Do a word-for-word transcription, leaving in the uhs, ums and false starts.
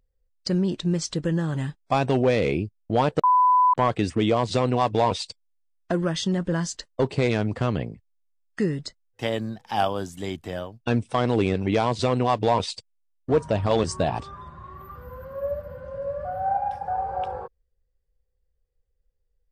To meet Mister Banana. By the way, what the f*** is Ryazan Oblast? A Russian oblast. Okay, I'm coming. Good. Ten hours later. I'm finally in Ryazan Oblast. What the hell is that?